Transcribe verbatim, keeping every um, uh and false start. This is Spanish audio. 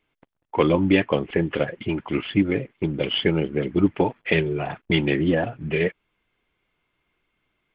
Colombia concentra inclusive inversiones del grupo en la minería de